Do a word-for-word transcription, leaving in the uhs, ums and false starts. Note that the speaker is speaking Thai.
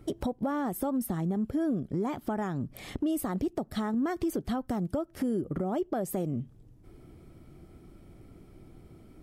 พบว่าส้มสายน้ำผึ้งและฝรั่งมีสารพิษตกค้างมากที่สุดเท่ากันก็คือ ร้อยเปอร์เซ็นต์